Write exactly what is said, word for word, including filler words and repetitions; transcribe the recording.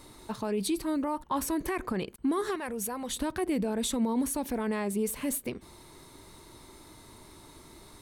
و خارجیتان را آسان‌تر کنید. ما همه روزه مشتاق دیدار شما مسافران عزیز هستیم.